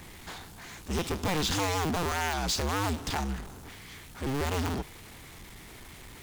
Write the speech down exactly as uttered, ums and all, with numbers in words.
He could put his hand over our ass and I'd tell her. Are you ready?